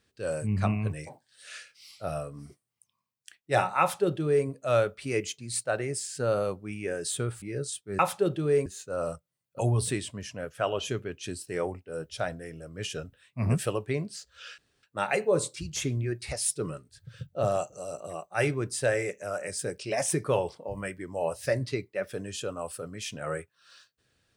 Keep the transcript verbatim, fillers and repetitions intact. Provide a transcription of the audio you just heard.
uh, mm-hmm. company. Um, yeah, after doing uh, PhD studies, uh, we uh, served years. With, after doing uh, Overseas Missionary Fellowship, which is the old uh, China mission mm-hmm. in the Philippines. Now, I was teaching New Testament, uh, uh, I would say, uh, as a classical or maybe more authentic definition of a missionary.